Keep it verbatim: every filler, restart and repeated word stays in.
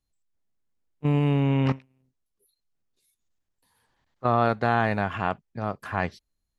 อืมก็ได้นะครับก็คลาย